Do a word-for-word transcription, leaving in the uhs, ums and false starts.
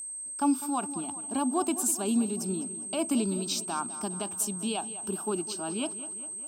Комфортнее работать со своими людьми. Это ли не мечта, когда к тебе приходит человек